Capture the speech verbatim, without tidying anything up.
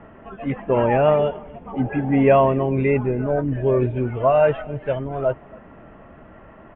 Historien, il publia en anglais de nombreux ouvrages concernant la